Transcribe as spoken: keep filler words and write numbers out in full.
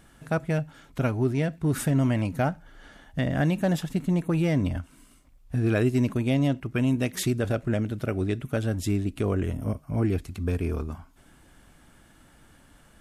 κάποια τραγούδια που φαινομενικά ε, ανήκανε σε αυτή την οικογένεια. Δηλαδή την οικογένεια του πενήντα εξήντα, αυτά που λέμε τα τραγούδια του Καζατζίδη και όλη, ό, όλη αυτή την περίοδο.